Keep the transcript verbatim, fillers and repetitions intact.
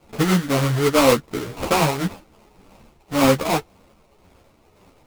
Even though without the sound, like up,